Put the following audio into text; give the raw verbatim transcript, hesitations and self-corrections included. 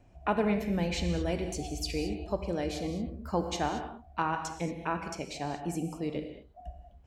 Other information related to history, population, culture, art and architecture is included.